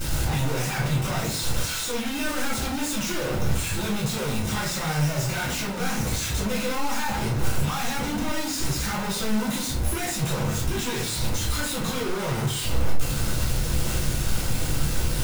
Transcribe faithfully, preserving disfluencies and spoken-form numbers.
and with a happy price. So you never have to miss a trip. Let me tell you, Priceline has got your back to make it all happen. My happy place is Cabo San Lucas, Mexico. Picture this, crystal clear waters.